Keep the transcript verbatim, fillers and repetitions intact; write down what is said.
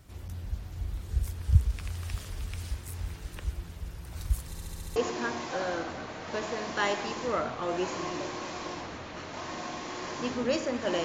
Is that a person by before or recently? If recently,